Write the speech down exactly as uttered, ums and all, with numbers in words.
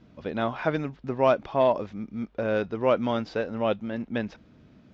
of it. Now, having the, the right part of uh, the right mindset and the right men mentality